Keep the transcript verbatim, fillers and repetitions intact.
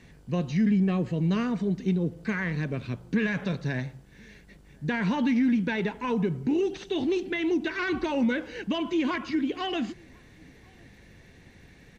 Wat jullie nou vanavond in elkaar hebben gepletterd, hè? Daar hadden jullie bij de oude Broeks toch niet mee moeten aankomen, want die had jullie alle...